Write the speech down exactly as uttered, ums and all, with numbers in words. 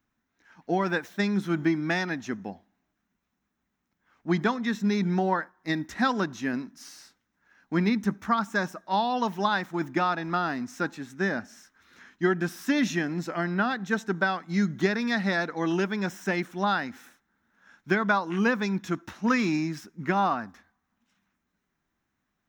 or that things would be manageable. We don't just need more intelligence. We need to process all of life with God in mind, such as this. Your decisions are not just about you getting ahead or living a safe life. They're about living to please God.